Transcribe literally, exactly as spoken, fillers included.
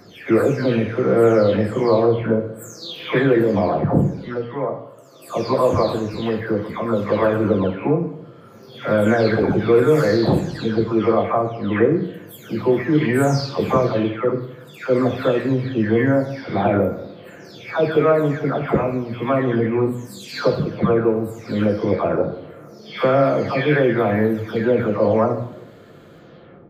يعدنا مشروع اسمه كل الإمارات. المشروع أطلقه صاحب السمو الشيخ محمد بن راشد المكتوم نائب رئيس الدولة رئيس مجلس الوزراء خاص بدبي لتوفير مياه خصاصة للشرب للمحتاجين في جميع العالم. حتى الآن يمكن أكثر من ثمانية مليون شخص استفادوا من المشروع هذا. فالحقيقة يعني مدينة القروان